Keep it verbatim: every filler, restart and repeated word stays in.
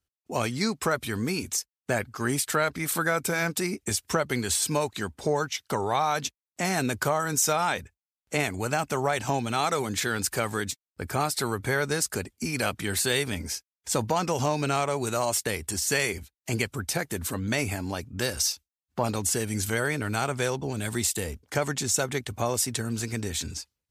While you prep your meats, that grease trap you forgot to empty is prepping to smoke your porch, garage, and the car inside. And without the right home and auto insurance coverage, the cost to repair this could eat up your savings. So bundle home and auto with Allstate to save and get protected from mayhem like this. Bundled savings variant are not available in every state. Coverage is subject to policy terms and conditions.